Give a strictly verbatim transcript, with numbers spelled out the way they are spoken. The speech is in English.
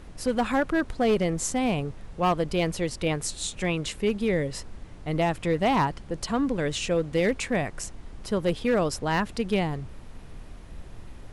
So the harper played and sang, while the dancers danced strange figures, and after that the tumblers showed their tricks, till the heroes laughed again.